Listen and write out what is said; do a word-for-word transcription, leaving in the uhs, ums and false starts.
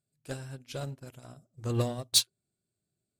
Gajendra, the Lord